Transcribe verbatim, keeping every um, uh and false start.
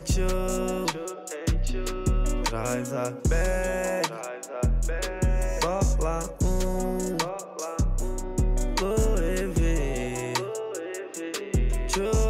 Tjo, traz a bag, bola um, Louis V. Tjo,